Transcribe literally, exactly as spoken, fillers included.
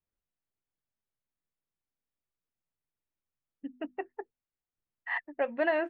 ربنا